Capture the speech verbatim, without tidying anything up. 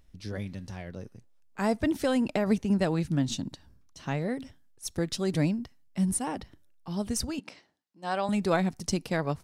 drained and tired lately? I've been feeling everything that we've mentioned. Tired, spiritually drained, and sad all this week. Not only do I have to take care of a